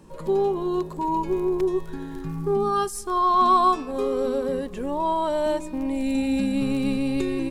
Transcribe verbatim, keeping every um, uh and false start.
Cuckoo, the summer draweth near.